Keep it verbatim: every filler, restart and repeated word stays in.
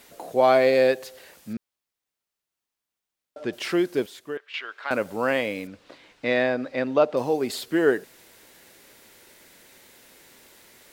quiet, the truth of Scripture kind of reign, and, and let the Holy Spirit